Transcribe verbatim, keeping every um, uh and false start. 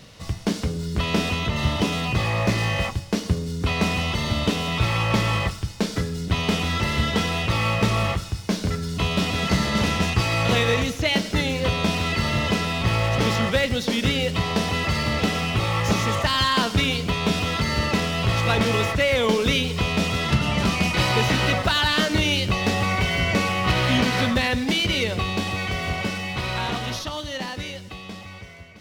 Réveillé cette nuit, je me soulevais, je me suis dit, si c'est ça la vie, je ferais mieux de rester au lit. Mais c'était pas la nuit, il était même midi.